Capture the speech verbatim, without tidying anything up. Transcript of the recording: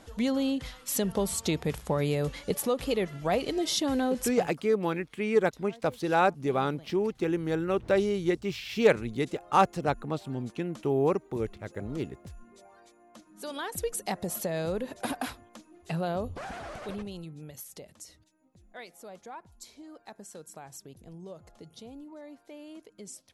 Really simple, stupid for you. It's located right in the show notes. تُہۍ اَکہِ مانیٹری رقمٕچ تفصیلات دِوان چھُ تیٚلہِ مِلنو تۄہہِ ییٚتہِ شیر ییٚتہِ اَتھ رقمس ممکن طور پٲٹھۍ ہٮ۪کن میٖلِتھ. So in last week's episode, hello? What do you mean you missed it? All right, so I dropped two episodes last week, and look, the January fave is